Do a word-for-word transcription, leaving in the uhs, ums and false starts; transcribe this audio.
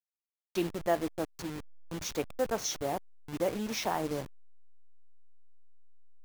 stimmte der Ritter zu und steckte das Schwert wieder in die Scheide.